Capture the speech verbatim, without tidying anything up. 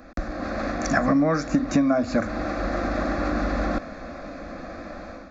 А вы можете идти нахер?